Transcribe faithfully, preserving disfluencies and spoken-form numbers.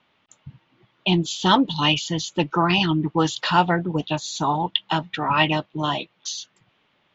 In some places the ground was covered with a salt of dried up lakes.